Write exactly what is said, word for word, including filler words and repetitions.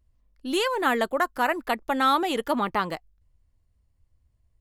Leave நாள்ல கூட current cut பண்ணாம இருக்க மாட்டாங்க.